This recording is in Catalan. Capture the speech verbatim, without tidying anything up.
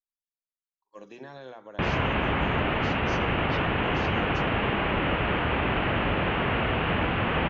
Coordina l'elaboració d'informes científics amb neurociència.